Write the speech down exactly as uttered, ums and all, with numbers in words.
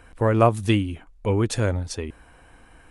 for I love thee, O eternity.